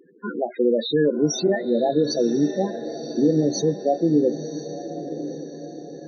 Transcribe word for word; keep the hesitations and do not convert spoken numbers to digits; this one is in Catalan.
La Federació de Rússia i Aràbia Saudita tenen el seu propi director.